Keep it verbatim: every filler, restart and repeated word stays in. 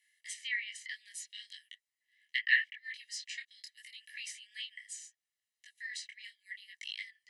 A serious illness followed, and afterward he was troubled with an increasing lameness, the first real warning of the end.